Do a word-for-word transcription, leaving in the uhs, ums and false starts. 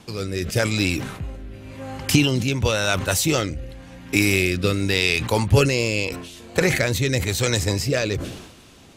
Donde Charlie tiene un tiempo de adaptación, eh, donde compone tres canciones que son esenciales